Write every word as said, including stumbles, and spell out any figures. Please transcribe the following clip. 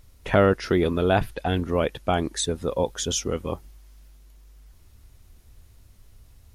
territory on the left and right banks of the Oxus River.